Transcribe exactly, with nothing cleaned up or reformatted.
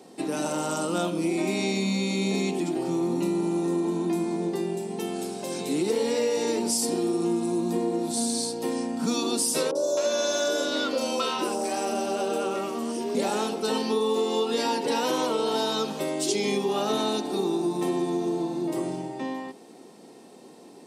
dalam hidupku. Yesus, ku sembah Kau yang termulia dalam jiwaku.